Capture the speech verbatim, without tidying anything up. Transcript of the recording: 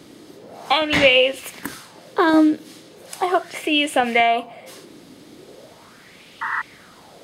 Anyways, um, I hope to see you someday.